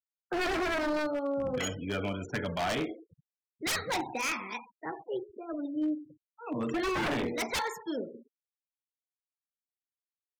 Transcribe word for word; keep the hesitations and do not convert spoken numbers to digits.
You guys want to just take a bite? Not like that. Something that we use. Oh, let's, let's have a spoon.